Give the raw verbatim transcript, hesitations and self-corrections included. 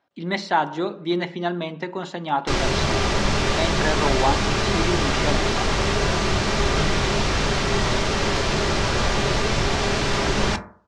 Il messaggio viene finalmente consegnato a Perseus, mentre Rowan si riunisce a lui.